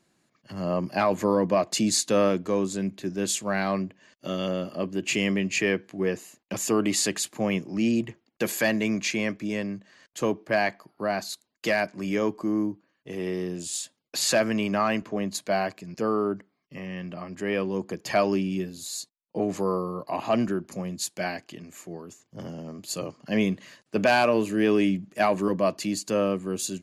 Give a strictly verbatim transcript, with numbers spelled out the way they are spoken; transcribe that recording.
Um, Alvaro Bautista goes into this round uh, of the championship with a thirty-six point lead. Defending champion Topak Raskatlioglu is seventy-nine points back in third, and Andrea Locatelli is over one hundred points back in fourth. Um, so, I mean, the battle's really Alvaro Bautista versus